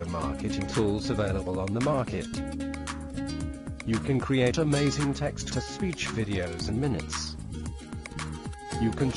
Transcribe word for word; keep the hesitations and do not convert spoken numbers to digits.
marketing tools available on the market. You can create amazing text-to-speech videos in minutes. You can